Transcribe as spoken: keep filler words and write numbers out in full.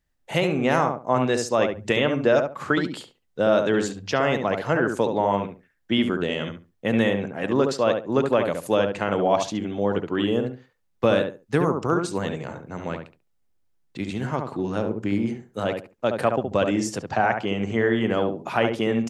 hanging out on this like dammed up creek. Uh, there was a giant like hundred foot long beaver dam. And then it looks like looked like a flood kind of washed even more debris in, but there were birds landing on it. And I'm like, dude, you know how cool that would be? Like a couple buddies to pack in here, you know, hike in